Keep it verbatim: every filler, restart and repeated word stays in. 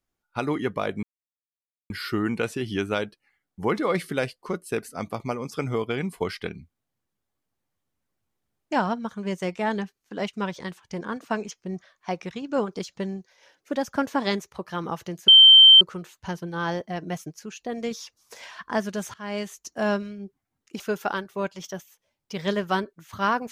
Hallo ihr beiden, schön, dass ihr hier seid. Wollt ihr euch vielleicht kurz selbst einfach mal unseren Hörerinnen vorstellen? Ja, machen wir sehr gerne. Vielleicht mache ich einfach den Anfang. Ich bin Heike Riebe und ich bin für das Konferenzprogramm auf den Zukunft Personalmessen zuständig. Also das heißt, ähm, ich bin verantwortlich, dass die relevanten Fragen